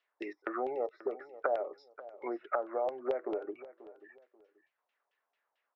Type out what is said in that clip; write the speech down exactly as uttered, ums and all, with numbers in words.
is a ring of six bells which are rung regularly.